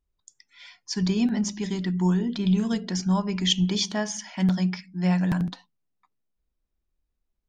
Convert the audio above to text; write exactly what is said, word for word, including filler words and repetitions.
Zudem inspirierte Bull die Lyrik des norwegischen Dichters Henrik Wergeland.